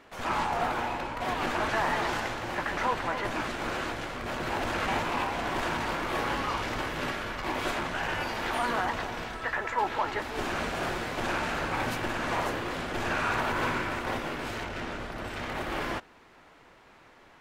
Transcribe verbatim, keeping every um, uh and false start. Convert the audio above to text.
The control point is... Alert. The control point is...